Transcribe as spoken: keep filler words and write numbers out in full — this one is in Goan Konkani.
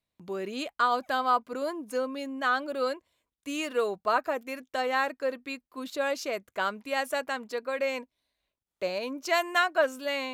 बरीं आवतां वापरून जमीन नांगरून ती रोवपाखातीर तयार करपी कुशळ शेतकामती आसात आमचेकडेन. टॅन्शन ना कसलें.